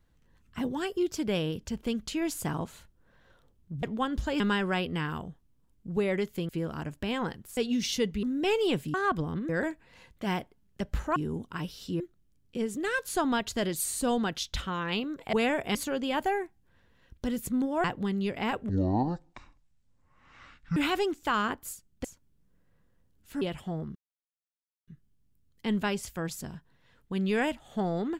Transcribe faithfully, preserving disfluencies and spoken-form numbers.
I want you today to think to yourself, at one place am I right now where do things feel out of balance? That you should be. Many of you problem here that the problem I hear is not so much that it's so much time where answer or the other, but it's more that when you're at work, you're having thoughts for at home, and vice versa. When you're at home,